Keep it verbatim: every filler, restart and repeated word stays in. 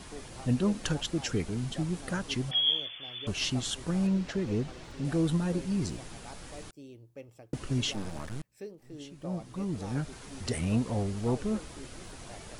And don't touch the trigger until you've got your but she's spring-triggered and goes mighty easy. The place you want her, if she don't go there, dang old roper.